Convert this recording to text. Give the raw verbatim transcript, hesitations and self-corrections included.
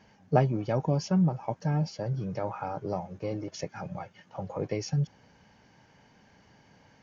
例如有個生物學家想研究下狼嘅獵食行為同佢地生存